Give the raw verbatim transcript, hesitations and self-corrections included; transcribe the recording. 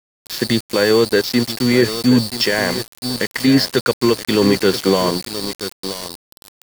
City flyover, there seems to be a huge jam, at least a couple of kilometers long.